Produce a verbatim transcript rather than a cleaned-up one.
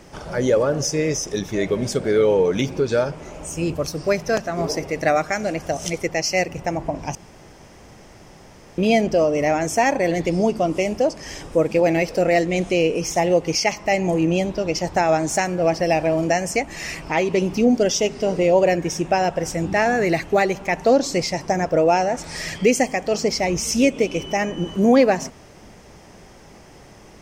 ¿Hay avances? ¿El fideicomiso quedó listo ya? Sí, por supuesto, estamos este, trabajando en, esto, en este taller que estamos con... del avanzar, realmente muy contentos porque bueno, esto realmente es algo que ya está en movimiento, que ya está avanzando, vaya la redundancia. Hay veintiún proyectos de obra anticipada presentada, de las cuales catorce ya están aprobadas. De esas catorce ya hay siete que están nuevas